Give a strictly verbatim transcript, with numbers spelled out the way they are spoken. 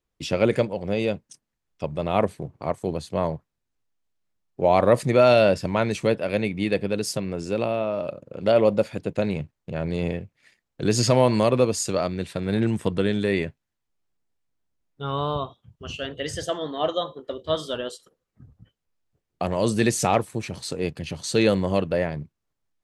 يشغل كام اغنيه. طب ده انا عارفه عارفه وبسمعه. وعرفني بقى، سمعني شويه اغاني جديده كده لسه منزلها. لا الواد ده في حته تانية يعني. لسه سامعه النهارده، بس بقى من الفنانين المفضلين ليا. اه، مش انت لسه سامعه النهارده؟ انت بتهزر يا اسطى. انا قصدي لسه عارفه شخص إيه كشخصيه النهارده يعني.